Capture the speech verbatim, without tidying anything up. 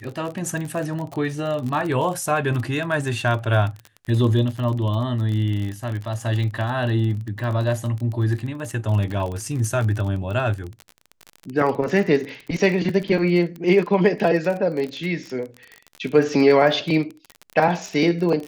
eu tava pensando em fazer uma coisa maior, sabe? Eu não queria mais deixar pra resolver no final do ano e, sabe, passagem cara e acabar gastando com coisa que nem vai ser tão legal assim, sabe? Tão memorável. Não, com certeza. E você acredita que eu ia, ia comentar exatamente isso? Tipo assim, eu acho que tá cedo